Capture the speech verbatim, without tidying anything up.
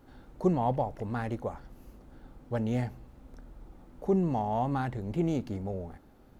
คุณหมอบอกผมมาดีกว่าวันนี้คุณหมอมาถึงที่นี่กี่โมง